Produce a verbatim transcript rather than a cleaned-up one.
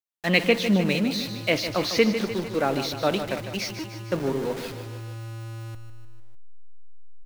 En aquests moments és el Centre Cultural Històric Artístic de Burgos.